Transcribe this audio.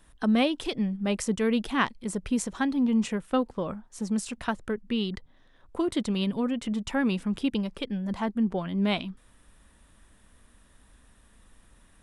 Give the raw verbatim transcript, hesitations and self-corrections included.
A May kitten makes a dirty cat is a piece of Huntingdonshire folklore, says Mister Cuthbert Bede, quoted to me in order to deter me from keeping a kitten that had been born in May.